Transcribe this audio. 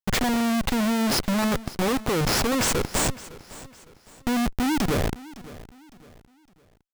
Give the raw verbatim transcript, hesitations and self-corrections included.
trying to use one's local sources. In India,